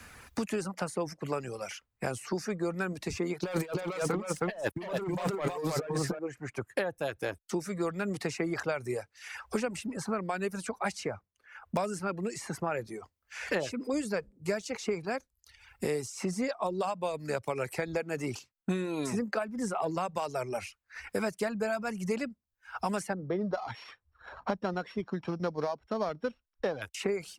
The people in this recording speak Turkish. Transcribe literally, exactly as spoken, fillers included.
Bu tür tasavvufu kullanıyorlar. Yani sufi görünen müteşeyyihler diye yazılırsa evet, evet, bir bak var. Onunla görüşmüştük. Evet, evet, evet. Sufi görünen müteşeyyihler diye. Hocam şimdi insanlar maneviyata çok aç ya. Bazı insanlar bunu istismar ediyor. Evet. Şimdi o yüzden gerçek şeyhler e, sizi Allah'a bağımlı yaparlar, kendilerine değil. Hmm. Sizin kalbinizi Allah'a bağlarlar. Evet, gel beraber gidelim ama sen beni de aş. Hatta Nakşi kültüründe bu rabıta vardır. Evet. Şeyh